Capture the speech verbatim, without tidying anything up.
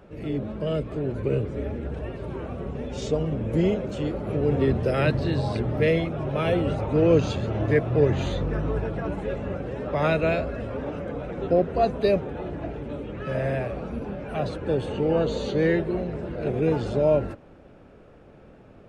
E Pantubã. São vinte unidades, vem mais doze depois, para poupar tempo. É, as pessoas chegam, resolvem.